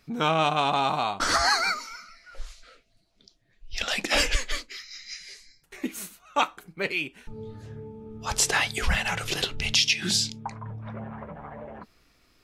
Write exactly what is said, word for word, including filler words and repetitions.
No. You like that? Fuck me. What's that? You ran out of little bitch juice?